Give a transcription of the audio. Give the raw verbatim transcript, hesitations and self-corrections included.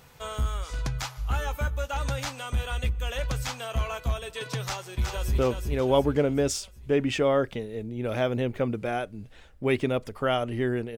So, you know, while we're going to miss Baby Shark and, and, you know, having him come to bat and waking up the crowd here in,